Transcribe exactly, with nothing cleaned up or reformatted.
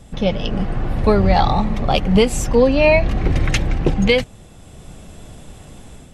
Kidding. For real. Like this school year, this